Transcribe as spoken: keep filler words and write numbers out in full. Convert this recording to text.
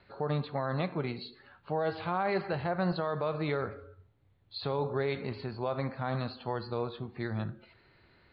according to our iniquities. For as high as the heavens are above the earth, so great is his loving kindness towards those who fear him.